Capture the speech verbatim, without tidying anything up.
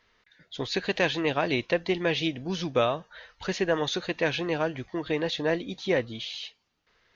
Son secrétaire général est Abdelmajid Bouzoubar, précédemment secrétaire général du Congrès national ittihadi.